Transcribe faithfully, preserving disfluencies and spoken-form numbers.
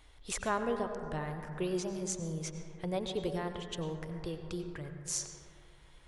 He scrambled up the bank, grazing his knees, and then she began to choke and take deep breaths.